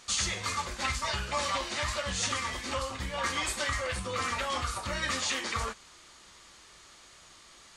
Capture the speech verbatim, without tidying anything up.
Shit, no, don't get that shit. No, the newspapers going on, spreading the shit.